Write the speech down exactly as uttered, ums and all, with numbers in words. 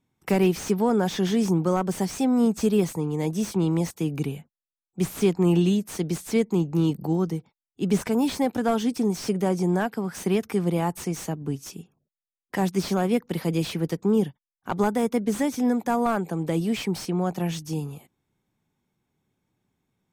Скорее всего, наша жизнь была бы совсем неинтересной, не найдись в ней место игре. Бесцветные лица, бесцветные дни и годы и бесконечная продолжительность всегда одинаковых с редкой вариацией событий. Каждый человек, приходящий в этот мир, обладает обязательным талантом, дающимся ему от рождения.